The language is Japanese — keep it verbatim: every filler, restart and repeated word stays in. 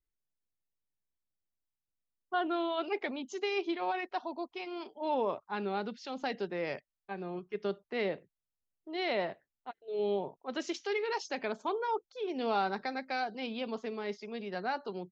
あの、なんか道で拾われた保護犬を、あの、アドプションサイトで、あの、受け取って、で、あの、私一人暮らしだからそんな大きい犬はなかなかね、家も狭いし無理だなと思っ